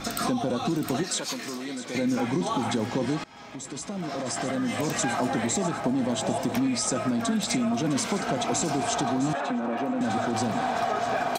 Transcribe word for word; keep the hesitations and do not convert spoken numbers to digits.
Temperatury powietrza kontrolujemy tereny ogródków działkowych, pustostany oraz tereny dworców autobusowych, ponieważ to w tych miejscach najczęściej możemy spotkać osoby w szczególności narażone na wychłodzenie.